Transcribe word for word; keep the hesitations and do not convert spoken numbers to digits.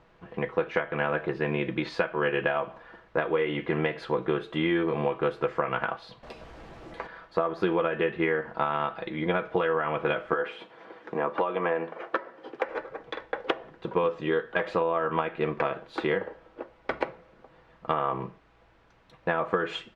in your click track and outlet because they need to be separated out. That way you can mix what goes to you and what goes to the front of the house. So obviously what I did here, uh, you're gonna have to play around with it at first. You know, plug them in to both your X L R mic inputs here. Um, now first